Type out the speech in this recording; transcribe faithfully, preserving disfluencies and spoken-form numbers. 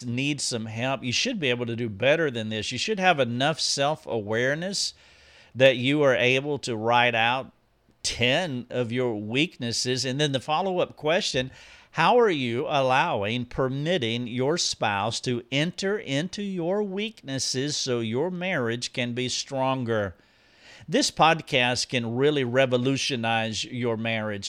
need some help, you should be able to do better than this. You should have enough self-awareness that you are able to write out ten of your weaknesses. And then the follow-up question, how are you allowing, permitting your spouse to enter into your weaknesses so your marriage can be stronger? This podcast can really revolutionize your marriage.